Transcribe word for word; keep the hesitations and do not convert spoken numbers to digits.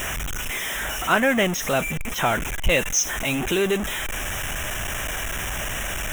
Other Dance Club chart hits included